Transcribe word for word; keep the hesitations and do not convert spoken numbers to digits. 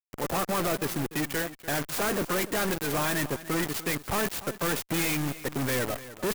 We'll talk more about this in the future, and I've decided to break down the design into three distinct parts, the first being the conveyor belt. This